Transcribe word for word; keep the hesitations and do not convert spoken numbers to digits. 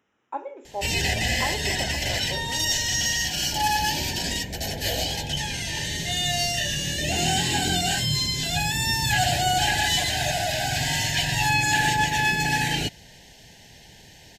I mean, for me, I would say that uh,